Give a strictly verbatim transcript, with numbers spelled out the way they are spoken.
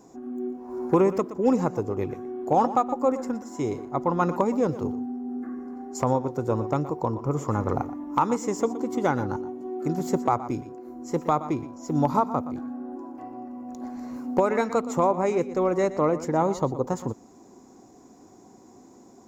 ପୁରୋହିତ ପୁଣି ହାତ ଯୋଡ଼ିଲେ। କ'ଣ ପାପ କରିଛନ୍ତି ସିଏ ଆପଣମାନେ କହିଦିଅନ୍ତୁ। ସମବେତ ଜନତାଙ୍କ କଣ୍ଠରୁ ଶୁଣାଗଲା, ଆମେ ସେସବୁ କିଛି ଜାଣେନା, କିନ୍ତୁ ସେ ପାପୀ, ସେ ପାପୀ, ସେ ମହାପାପୀ। ପରିଡ଼ାଙ୍କ ଛଅ ଭାଇ ଏତେବେଳେ ଯାଏ ତଳେ ଛିଡ଼ା ହୋଇ ସବୁ କଥା ଶୁଣୁ